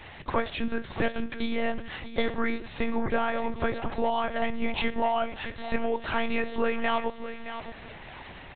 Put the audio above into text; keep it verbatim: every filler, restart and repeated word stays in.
Questions at seven p m every single day on Facebook Live and YouTube Live simultaneously now.